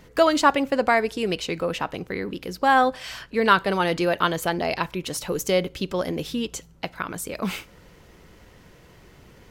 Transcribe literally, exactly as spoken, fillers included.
going shopping for the barbecue, make sure you go shopping for your week as well. You're not going to want to do it on a Sunday after you just hosted people in the heat. I promise you.